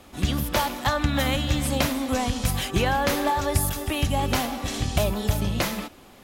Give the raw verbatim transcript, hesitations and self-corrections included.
You've got amazing grace. Your love is bigger than anything.